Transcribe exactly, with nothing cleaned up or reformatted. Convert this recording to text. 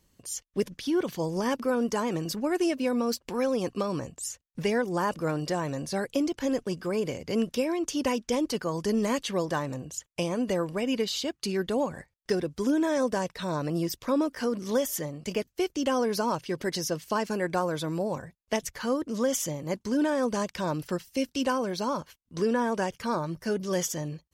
with beautiful lab-grown diamonds worthy of your most brilliant moments. Their lab-grown diamonds are independently graded and guaranteed identical to natural diamonds, and they're ready to ship to your door. Go to Blue Nile dot com and use promo code LISTEN to get fifty dollars off your purchase of five hundred dollars or more. That's code LISTEN at Blue Nile dot com for fifty dollars off. Blue Nile dot com, code LISTEN.